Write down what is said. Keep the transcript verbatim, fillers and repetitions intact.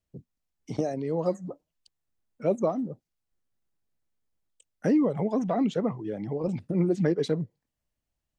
يعني هو غصب غصب عنه. ايوه هو غصب عنه شبهه، يعني هو غصب عنه لازم هيبقى شبهه.